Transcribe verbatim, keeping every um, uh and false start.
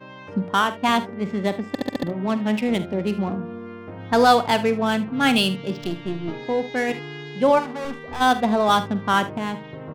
Podcast. This is episode number one hundred thirty-one. Hello, everyone. My name is J T Z Fulford, your host of the Hello Awesome Podcast.